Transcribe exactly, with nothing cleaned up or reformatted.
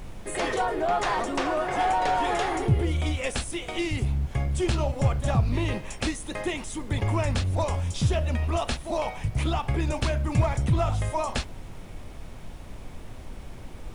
B E S C E, do you know what that mean? It's the things we've been grinding for, shedding blood for, clapping and waving white gloves for.